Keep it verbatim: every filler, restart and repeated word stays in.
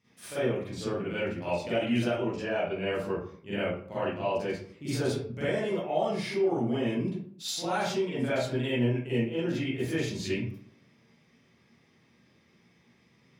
failed conservative energy policy. Got to use that little jab in there for, you know, party politics. He says banning onshore wind, slashing investment in, in, in energy efficiency,